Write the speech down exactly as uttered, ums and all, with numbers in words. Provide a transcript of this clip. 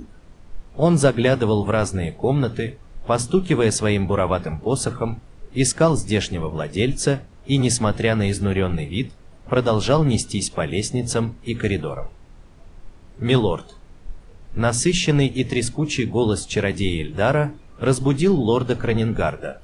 Он заглядывал в разные комнаты, постукивая своим буроватым посохом, искал здешнего владельца и, несмотря на изнуренный вид, продолжал нестись по лестницам и коридорам. «Милорд». Насыщенный и трескучий голос чародея Эльдара разбудил лорда Кронингарда.